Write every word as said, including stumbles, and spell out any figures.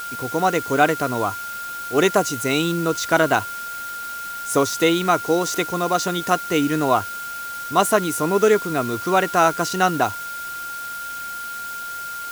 ここまで来られたのは俺たち全員の力だ。そして今こうしてこの場所に立っているのはまさにその努力が報われた証なんだ。